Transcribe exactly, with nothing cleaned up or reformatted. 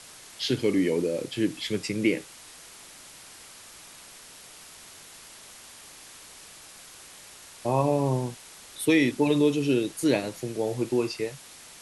适合旅游的，就是什么景点？哦，所以多伦多就是自然风光会多一些。